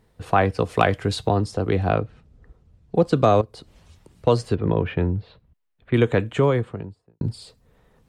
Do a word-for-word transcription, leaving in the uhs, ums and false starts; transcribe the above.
the fight or flight response that we have. What about positive emotions? If you look at joy, for instance,